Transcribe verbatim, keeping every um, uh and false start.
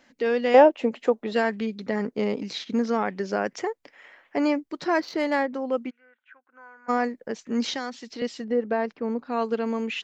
De öyle ya, çünkü çok güzel bir giden e, ilişkiniz vardı zaten. Hani bu tarz şeyler de olabilir. Çok normal. As- Nişan stresidir. Belki onu kaldıramamış.